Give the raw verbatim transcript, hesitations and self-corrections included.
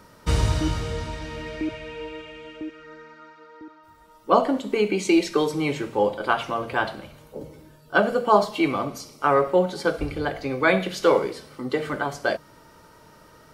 Welcome to B B C Schools News Report at Ashmole Academy. Over the past few months, our reporters have been collecting a range of stories from different aspects